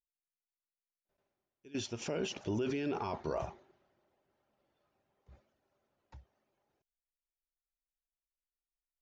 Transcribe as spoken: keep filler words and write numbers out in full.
It is the first Bolivian opera.